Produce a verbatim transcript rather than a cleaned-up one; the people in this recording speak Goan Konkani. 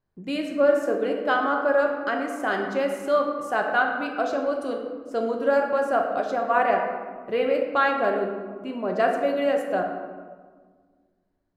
दीसभर सगळीं कामां करप आनी सांजचे संक सातांक बी अशें वचून समुद्रार बसप अशें वाऱ्यार, रेंवेंत पांय घालून ती मजाच वेगळी आसता.